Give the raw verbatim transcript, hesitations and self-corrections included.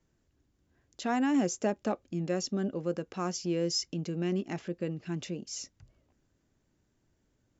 China has stepped up investment over the past years into many African countries.